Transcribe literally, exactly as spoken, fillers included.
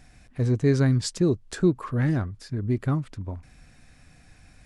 As it is, I'm still too cramped to be comfortable.